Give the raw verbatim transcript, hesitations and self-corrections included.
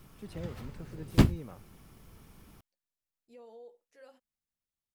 之前有什么特殊的经历吗？有，这